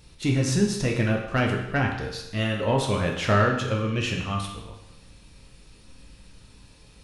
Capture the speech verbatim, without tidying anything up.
She has since taken up private practice and also had charge of a mission hospital.